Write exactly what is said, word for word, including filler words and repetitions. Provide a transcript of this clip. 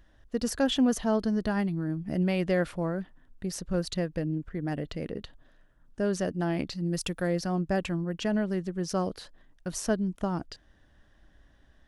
The discussion was held in the dining room, and may, therefore, be supposed to have been premeditated. Those at night in Mister Gray's own bedroom were generally the result of sudden thought.